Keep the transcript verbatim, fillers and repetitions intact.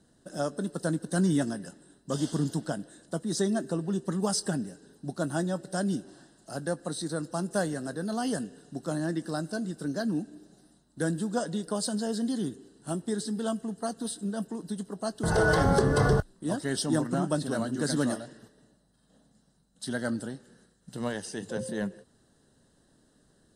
apa ni petani-petani yang ada bagi peruntukan. Tapi saya ingat kalau boleh perluaskan dia, bukan hanya petani, ada persisiran pantai yang ada nelayan, bukan hanya di Kelantan, di Terengganu dan juga di kawasan saya sendiri. Hampir sembilan puluh peratus, enam puluh tujuh peratus nelayan ya, okay, yang perlu bantuan. Terima kasih banyak. Silakan Menteri. Terima kasih, Tuan Presiden.